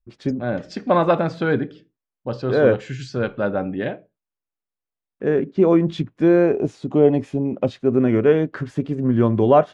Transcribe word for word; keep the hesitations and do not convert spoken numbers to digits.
Evet. Çıkmadan zaten söyledik. Başarısız evet. olarak şu şu sebeplerden diye. E, ki oyun çıktı. Square Enix'in açıkladığına göre kırk sekiz milyon dolar